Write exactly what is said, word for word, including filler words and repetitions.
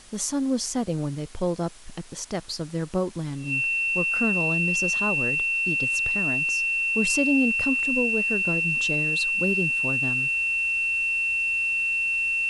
The sun was setting when they pulled up at the steps of their boat landing, where Colonel and Missus Howard, Edith's parents, were sitting in comfortable wicker garden chairs waiting for them.